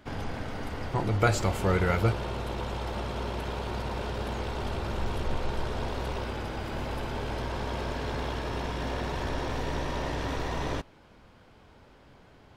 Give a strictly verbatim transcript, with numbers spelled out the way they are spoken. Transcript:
Not the best off-roader ever.